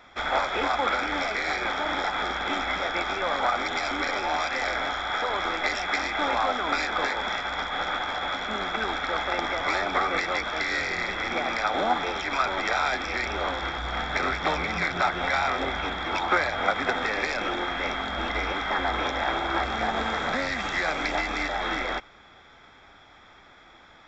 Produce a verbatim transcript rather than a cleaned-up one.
Es posible alcanzar la justicia de Dios y todo el fracaso económico. Incluso frente a tantas derrotas uma última viagem pelos domínios da carne, isto é, a vida terrena. Desde a meninice